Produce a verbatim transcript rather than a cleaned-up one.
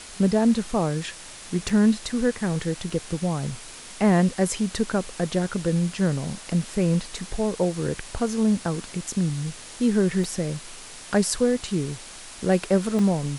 Madame Defarge returned to her counter to get the wine, and as he took up a Jacobin journal and feigned to pore over it, puzzling out its meaning, he heard her say, "I swear to you, like Evrémonde,